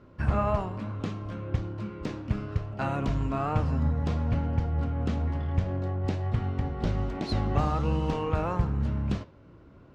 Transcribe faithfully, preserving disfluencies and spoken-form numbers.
Oh, I don't bother. It's a bottle